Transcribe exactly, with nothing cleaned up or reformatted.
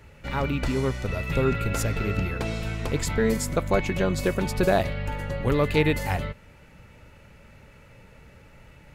Audi dealer for the third consecutive year. Experience the Fletcher Jones difference today. We're located at